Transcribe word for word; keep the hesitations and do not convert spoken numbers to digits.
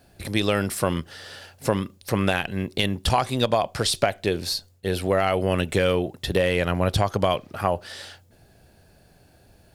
It can be learned from from from that. And in talking about perspectives is where I want to go today. And I want to talk about how